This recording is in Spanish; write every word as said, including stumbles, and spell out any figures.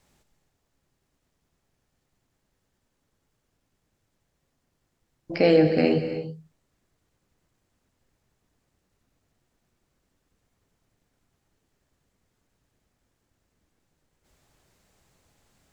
Ok, ok.